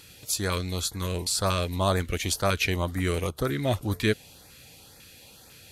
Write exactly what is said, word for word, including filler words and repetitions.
odnosno sa malim pročistačima biorotorima u tijeku